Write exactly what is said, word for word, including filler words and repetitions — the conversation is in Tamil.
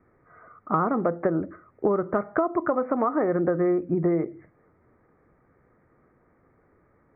ஆரம்பத்தில் ஒரு தற்காப்பு கவசமாக இருந்தது இது.